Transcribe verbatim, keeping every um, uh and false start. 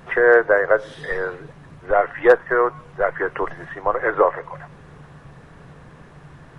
که دقیقاً ظرفیت رو ظرفیت تولید سیمان رو اضافه کنه.